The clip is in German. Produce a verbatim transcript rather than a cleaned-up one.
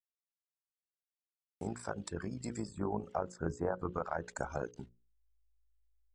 Infanteriedivision als Reserve bereitgehalten.